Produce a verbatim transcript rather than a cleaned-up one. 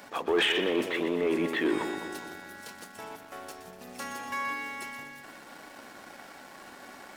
Published in eighteen eighty-two.